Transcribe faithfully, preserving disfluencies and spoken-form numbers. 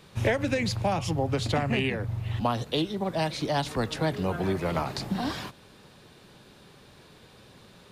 Everything's possible this time of year. My eight-year-old actually asked for a treadmill, believe it or not. Huh?